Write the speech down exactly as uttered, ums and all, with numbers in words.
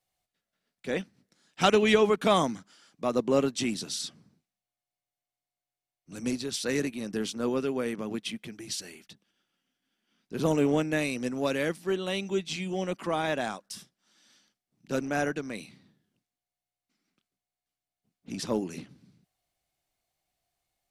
Okay? How do we overcome? By the blood of Jesus. Let me just say it again. There's no other way by which you can be saved. There's only one name. In whatever language you want to cry it out. Doesn't matter to me. He's holy.